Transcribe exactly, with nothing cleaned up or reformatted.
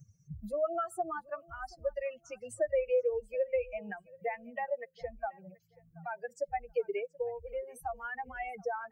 June മാസം മാത്രം ആശുപത്രിയിൽ ചികിത്സ തേടിയ രോഗികളുടെ എണ്ണം രണ്ടര ലക്ഷം കവിഞ്ഞു. പകർച്ചപ്പനിക്കെതിരെ കോവിഡിന് സമാനമായ